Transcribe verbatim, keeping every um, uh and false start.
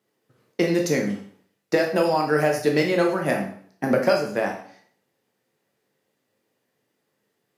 In the tomb, death no longer has dominion over him, and because of that,